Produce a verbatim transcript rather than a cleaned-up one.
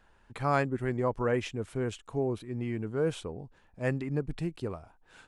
kind between the operation of first cause in the universal and in the particular.